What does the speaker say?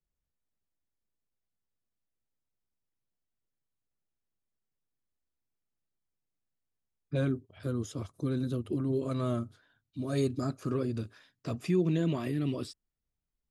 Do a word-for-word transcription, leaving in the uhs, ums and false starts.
حلو حلو، صح، كل اللي انت بتقوله انا مؤيد معاك في الرأي ده. طب في اغنية معينة مؤثرة